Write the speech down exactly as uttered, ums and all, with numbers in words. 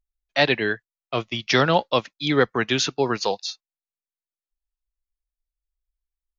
editor of the "Journal of Irreproducible Results".